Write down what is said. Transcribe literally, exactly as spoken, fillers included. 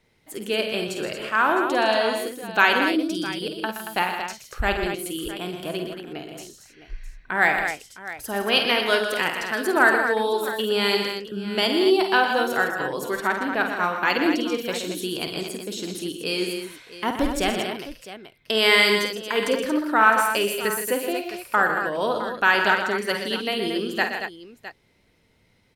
Let's get into it. How does vitamin D affect pregnancy and getting pregnant? All right. So I went and I looked at tons of articles, and many of those articles were talking about how vitamin D deficiency and insufficiency is epidemic. And I did come across a specific article by Doctor Zahid Naeem that